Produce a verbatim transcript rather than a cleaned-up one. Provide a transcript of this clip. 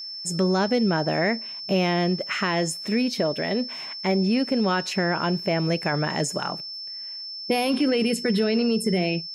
beloved mother and has three children, and you can watch her on Family Karma as well. Thank you, ladies, for joining me today.